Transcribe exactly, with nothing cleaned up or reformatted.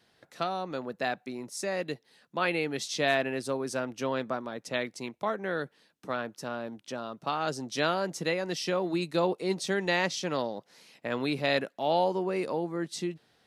And with that being said, my name is Chad, and as always, I'm joined by my tag team partner, Primetime John Paz. And John, today on the show, we go international, and we head all the way over to